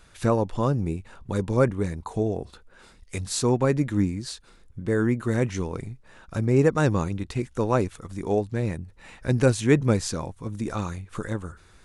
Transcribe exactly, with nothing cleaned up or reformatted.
fell upon me, my blood ran cold. And so by degrees, very gradually, I made up my mind to take the life of the old man, and thus rid myself of the eye for ever.